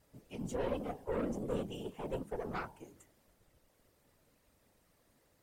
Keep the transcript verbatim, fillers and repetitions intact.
Enjoying an old lady heading for the market.